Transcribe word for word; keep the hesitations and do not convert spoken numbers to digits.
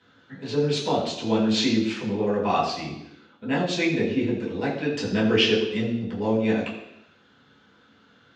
is in response to one received from Laura Bassi, announcing that he had been elected to membership in Bologna.